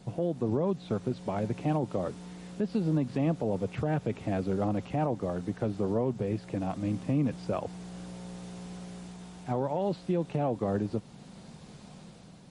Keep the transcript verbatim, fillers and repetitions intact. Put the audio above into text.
to hold the road surface by the cattle guard. This is an example of a traffic hazard on a cattle guard because the road base cannot maintain itself. Our all-steel cattle guard is a